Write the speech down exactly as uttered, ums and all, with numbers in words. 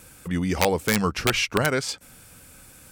W W E Hall of Famer Trish Stratus,